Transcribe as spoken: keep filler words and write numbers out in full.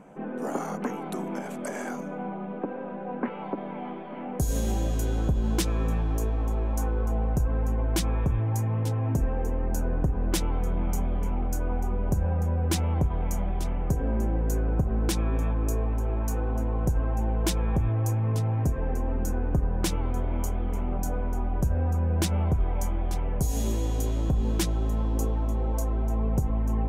Brabo F L.